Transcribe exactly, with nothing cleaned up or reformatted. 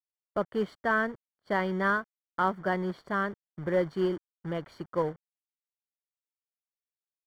Pakistan, China, Afghanistan, Brazil, Mexico.